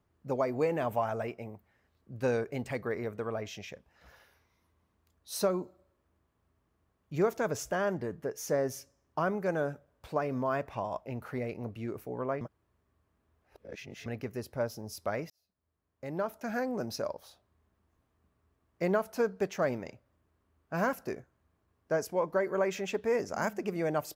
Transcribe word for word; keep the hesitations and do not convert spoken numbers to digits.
the way we're now violating the integrity of the relationship. So you have to have a standard that says, I'm going to play my part in creating a beautiful relationship. I'm going to give this person space, enough to hang themselves, enough to betray me. I have to. That's what a great relationship is. I have to give you enough space.